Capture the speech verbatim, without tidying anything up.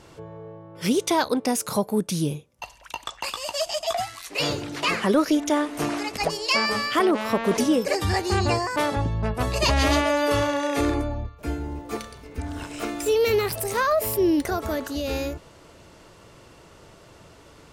Rita und das Krokodil. Hallo Rita. Hallo Krokodil. Sieh mal nach draußen, Krokodil.